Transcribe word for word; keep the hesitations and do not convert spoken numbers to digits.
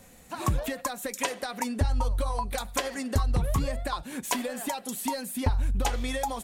Fiesta secreta brindando con café, brindando fiesta. Silencia tu ciencia, dormiremos